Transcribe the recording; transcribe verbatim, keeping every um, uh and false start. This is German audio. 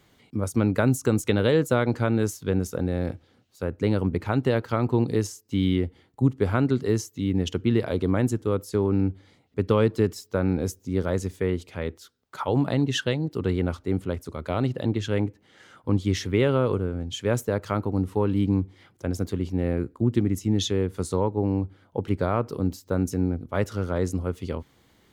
Was man ganz, ganz generell sagen kann, ist, wenn es eine seit längerem bekannte Erkrankung ist, die gut behandelt ist, die eine stabile Allgemeinsituation bedeutet, dann ist die Reisefähigkeit kaum eingeschränkt oder je nachdem vielleicht sogar gar nicht eingeschränkt. Und je schwerer oder wenn schwerste Erkrankungen vorliegen, dann ist natürlich eine gute medizinische Versorgung obligat und dann sind weitere Reisen häufig auch